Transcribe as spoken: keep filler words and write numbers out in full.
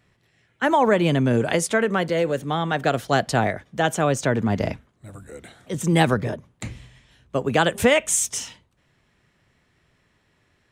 I'm already in a mood. I started my day with, Mom, I've got a flat tire. That's how I started my day. Never good. It's never good. But we got it fixed.